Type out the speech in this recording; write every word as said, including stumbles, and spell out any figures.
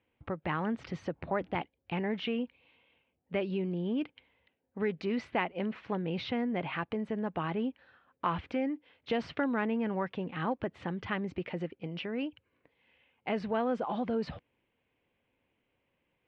for balance to support that energy that you need, reduce that inflammation that happens in the body, often just from running and working out, but sometimes because of injury, as well as all those